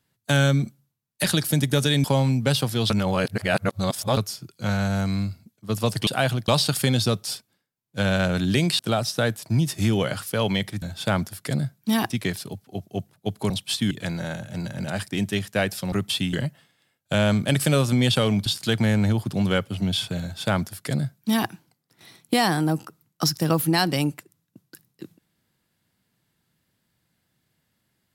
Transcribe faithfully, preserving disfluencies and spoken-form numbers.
Um, eigenlijk vind ik dat erin gewoon best wel veel snelheid gaat. Um, wat, wat ik eigenlijk lastig vind is dat uh, links de laatste tijd niet heel erg veel meer kritiek samen te verkennen. Ja. Kritiek heeft op, op, op, op ons bestuur en, uh, en, en eigenlijk de integriteit van corruptie. Um, en ik vind dat het meer zo moet. Dus het lijkt me een heel goed onderwerp om eens uh, samen te verkennen. Ja. ja, en ook als ik daarover nadenk.